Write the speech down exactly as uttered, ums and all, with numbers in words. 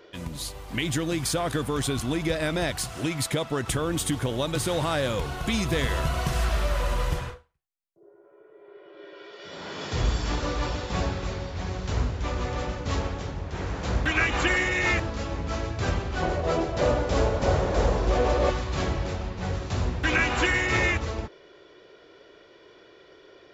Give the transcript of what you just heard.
Major League Soccer versus Liga M X. Leagues Cup returns to Columbus, Ohio. Be there.